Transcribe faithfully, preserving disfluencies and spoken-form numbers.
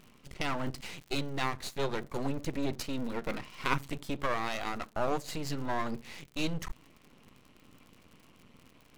talent in Knoxville. They're going to be a team we're going to have to keep our eye on all season long in